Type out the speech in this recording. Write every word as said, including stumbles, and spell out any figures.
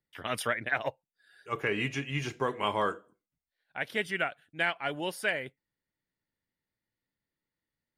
restaurants right now. Okay, you ju- you just broke my heart. I kid you not. Now, I will say,